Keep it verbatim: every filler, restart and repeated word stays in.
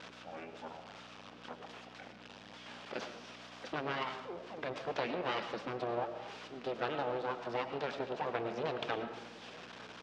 Das nochmal ein ganz guter Hinweis, dass man so die Wanderung so sehr unterschiedlich organisieren kann.